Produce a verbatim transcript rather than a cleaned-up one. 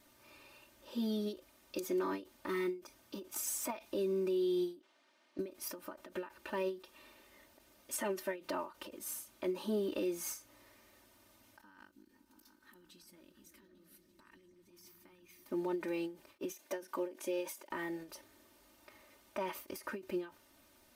He is a knight, and it's set in the midst of like the Black Plague. It sounds very dark. It's and he is um, how would you say? He's kind of battling with his faith and wondering: is does God exist? And death is creeping up